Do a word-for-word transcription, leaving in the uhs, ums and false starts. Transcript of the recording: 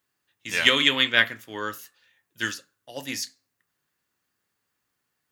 He's yeah. yo-yoing back and forth. There's all these